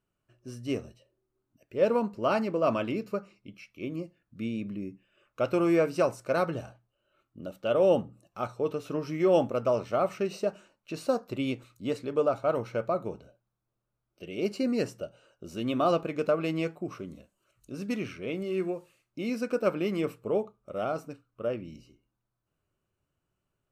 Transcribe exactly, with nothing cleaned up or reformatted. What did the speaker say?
сделать. На первом плане была молитва и чтение Библии, которую я взял с корабля. На втором — охота с ружьем, продолжавшаяся часа три, если была хорошая погода. Третье место занимало приготовление кушанья, сбережение его и заготовление впрок разных провизий.